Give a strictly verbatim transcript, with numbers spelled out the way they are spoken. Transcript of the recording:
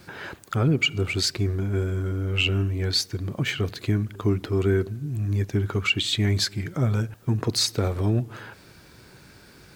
Ale przede wszystkim Rzym jest tym ośrodkiem kultury nie tylko chrześcijańskiej, ale tą podstawą